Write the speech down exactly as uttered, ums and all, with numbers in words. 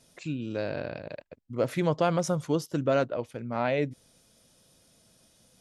اكل آه، بيبقى في مطاعم مثلا في وسط البلد او في المعادي.